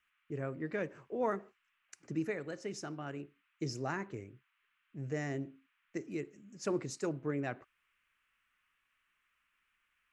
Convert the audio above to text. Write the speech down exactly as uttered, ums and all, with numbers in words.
you know, you're good. Or to be fair, let's say somebody is lacking, then the, you, someone could still bring that